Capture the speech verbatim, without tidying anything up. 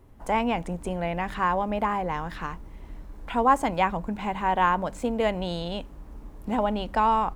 แจ้งอย่างจริงๆเลยนะคะว่าไม่ได้แล้วค่ะเพราะว่าสัญญาของคุณแพรธาราหมดสิ้นเดือนนี้และวันนี้ก็